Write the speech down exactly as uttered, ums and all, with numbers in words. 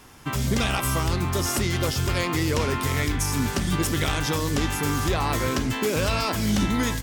In meiner Fantasie, da sprenge ich alle Grenzen. Es begann schon mit fünf Jahren. Mit